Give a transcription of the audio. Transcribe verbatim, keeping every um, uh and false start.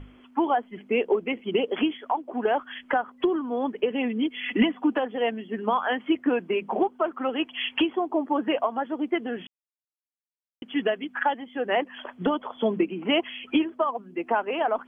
pour assister au défilé riche en couleurs, car tout le monde est réuni, les scouts algériens musulmans ainsi que des groupes folkloriques qui sont composés en majorité de d'habits traditionnels, d'autres sont déguisés, ils forment des carrés alors